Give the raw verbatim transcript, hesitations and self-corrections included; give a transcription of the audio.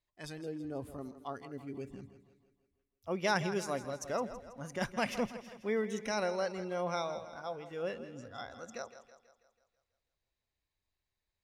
as I know you know from our interview with him. Oh yeah, he was like, "Let's go, let's go." Like we were just kind of letting him know how how we do it, and he's like, "All right, let's go."